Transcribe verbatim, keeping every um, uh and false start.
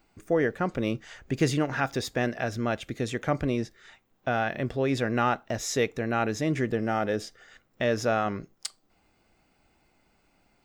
for your company because you don't have to spend as much because your company's uh, employees are not as sick, they're not as injured, they're not as as um,